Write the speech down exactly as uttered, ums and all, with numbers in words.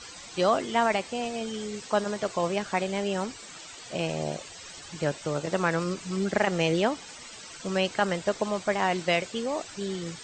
Yo, la verdad que el- cuando me tocó viajar en avión, eh, yo tuve que tomar un, un remedio, un medicamento como para el vértigo y